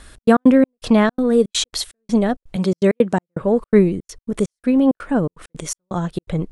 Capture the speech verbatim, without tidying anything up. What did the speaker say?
Yonder in the canal lay the ships frozen up and deserted by their whole crews, with a screaming crow for the sole occupant.